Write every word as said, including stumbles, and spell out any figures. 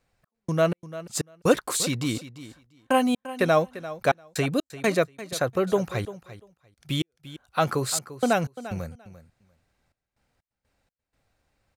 नुनानै जोबोद खुसिदि भारानि बेसेनाव गासैबो बाहायजाथाव बेसादफोर दंफायो। बियो आंखौ सोमोनांहोदोंमोन।